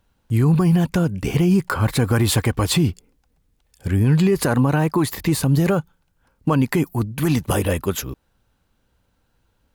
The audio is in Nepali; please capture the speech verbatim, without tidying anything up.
यो महिना त धेरै खर्च गरिसकेपछि ऋणले चर्मराएको स्थिति सम्झेर म निकै उद्वेलित भइरहेको छु।